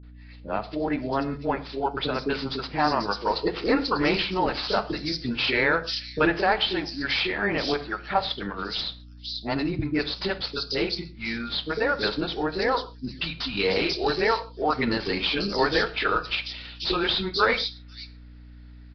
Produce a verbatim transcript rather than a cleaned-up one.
Uh, forty-one point four percent of businesses count on referrals. It's informational, it's stuff that you can share, but it's actually, you're sharing it with your customers, and it even gives tips that they could use for their business or their P T A or their organization or their church. So there's some great